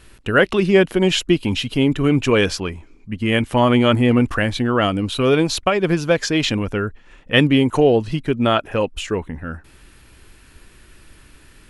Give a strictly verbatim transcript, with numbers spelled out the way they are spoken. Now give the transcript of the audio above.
Directly he had finished speaking, she came to him joyously, began fawning on him and prancing around him, so that in spite of his vexation with her, and being cold, he could not help stroking her.